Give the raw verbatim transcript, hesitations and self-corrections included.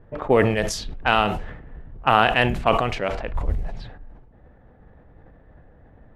coordinates um, uh, and Falcon-Cheraf type coordinates.